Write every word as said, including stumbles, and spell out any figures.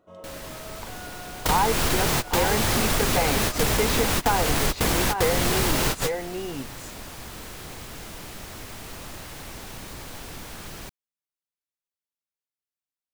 I just guaranteed the bank sufficient funds to meet their needs. Their needs.